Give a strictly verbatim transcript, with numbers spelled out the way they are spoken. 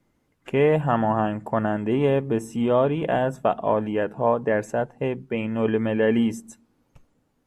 که هماهنگ کنندهی بسیاری از فعالیتها در سطح بین المللی است.